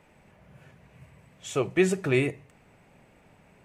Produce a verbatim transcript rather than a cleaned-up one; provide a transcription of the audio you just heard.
So basically